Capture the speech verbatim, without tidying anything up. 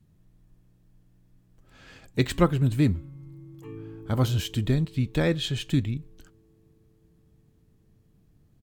Ik sprak eens met Wim. Hij was een student die tijdens zijn studie